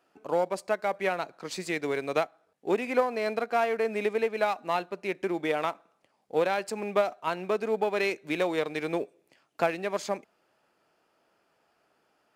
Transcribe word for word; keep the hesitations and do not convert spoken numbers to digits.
Robusta കാപ്പിയാണ് കൃഷി ചെയ്തു വരുന്നത്. ഒരു കിലോ നേന്ത്രക്കായയുടെ നിലവിലെ വില നാൽപ്പത്തി എട്ട് രൂപയാണ്. ഒരാഴ്ച മുൻപ് അൻപത് രൂപ വരെ വില ഉയർന്നിരുന്നു. കഴിഞ്ഞ വർഷം